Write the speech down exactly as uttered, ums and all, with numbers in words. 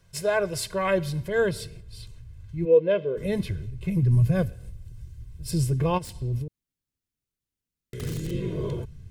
It's that of the scribes and Pharisees. You will never enter the kingdom of heaven. This is the gospel of the Lord.